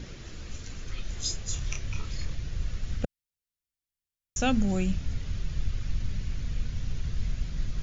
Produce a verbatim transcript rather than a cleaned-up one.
собой